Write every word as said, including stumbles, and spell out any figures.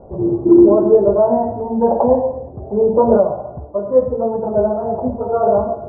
और ये लगाना है तीन दस से तीन पंद्रह प्रत्येक किलोमीटर लगाना है। इसी प्रकार हम